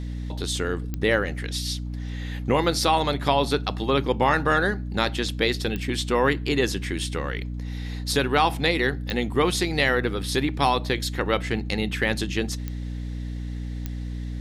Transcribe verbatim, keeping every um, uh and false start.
to serve their interests. Norman Solomon calls it a political barn burner, not just based on a true story, it is a true story. Said Ralph Nader, an engrossing narrative of city politics, corruption, and intransigence